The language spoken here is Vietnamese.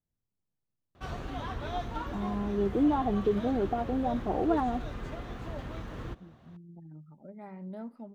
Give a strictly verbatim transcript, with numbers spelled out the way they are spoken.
À, vì tính ra hành trình của người ta cũng gian khổ quá ha. Nào hỏi ra nếu không